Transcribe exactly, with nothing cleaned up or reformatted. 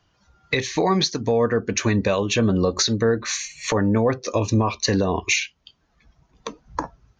It forms the border between Belgium and Luxembourg for north of Martelange.